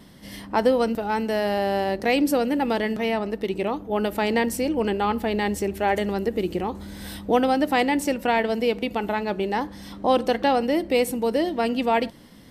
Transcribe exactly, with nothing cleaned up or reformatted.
அது வந்து அந்த க்ரைம்ஸை வந்து நம்ம ரெண்டு வகையாக வந்து பிரிக்கிறோம். ஒன்று ஃபைனான்சியல், ஒன்று நான் ஃபைனான்சியல் ஃப்ராடுன்னு வந்து பிரிக்கிறோம். ஒன்று வந்து ஃபைனான்சியல் ஃப்ராட் வந்து எப்படி பண்ணுறாங்க அப்படின்னா, ஒருத்தர்கிட்ட வந்து பேசும்போது வங்கி வாடி